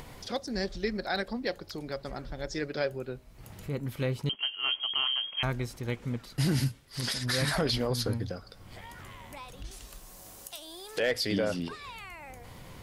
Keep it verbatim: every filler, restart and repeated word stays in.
trotzdem eine Hälfte Leben mit einer Kombi abgezogen gehabt am Anfang, als jeder B drei wurde. Wir hätten vielleicht nicht Tages direkt mit, mit dem Werk. Habe ich mir auch so gedacht. Dex wieder. Easy.